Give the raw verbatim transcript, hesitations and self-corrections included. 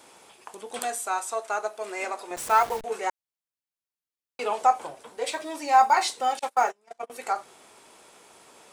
Quando começar a soltar da panela, começar a borbulhar, o pirão tá pronto. Deixa cozinhar bastante a farinha para não ficar